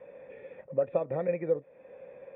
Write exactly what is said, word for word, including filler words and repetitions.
but सावधान रहने की जरूरत